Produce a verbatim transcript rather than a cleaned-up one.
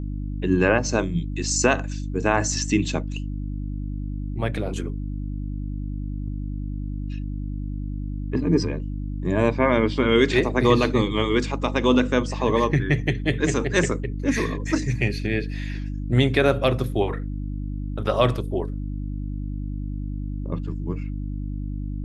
اللي رسم السقف بتاع السيستين شابل؟ مايكل انجلو. اسألني سؤال. يعني انا فاهم، انا مش ما بقتش حتى ايه محتاج اقول لك ما بقتش حتى محتاج اقول لك فاهم صح ولا غلط. اسال اسال اسال خلاص. ماشي ماشي. مين كده بارت اوف وور؟ ذا ارت اوف وور. ارت اوف وور.